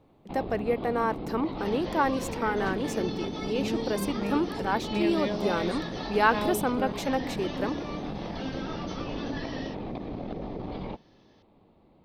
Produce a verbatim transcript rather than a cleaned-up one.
पर्यटनार्थम् अनेकानि स्थानानि सन्ति, येषु प्रसिद्धं राष्ट्रियोद्यानं, व्याघ्रसंरक्षणक्षेत्रं,